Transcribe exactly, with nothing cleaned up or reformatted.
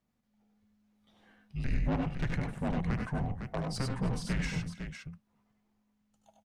Lee bought a ticket for the metro at Central Station.